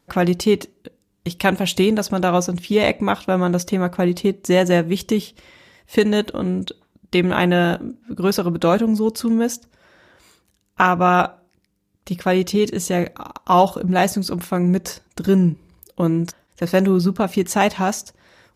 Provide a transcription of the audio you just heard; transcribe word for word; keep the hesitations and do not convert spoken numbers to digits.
Qualität, ich kann verstehen, dass man daraus ein Viereck macht, weil man das Thema Qualität sehr, sehr wichtig findet und dem eine größere Bedeutung so zumisst. Aber die Qualität ist ja auch im Leistungsumfang mit drin. Und selbst wenn du super viel Zeit hast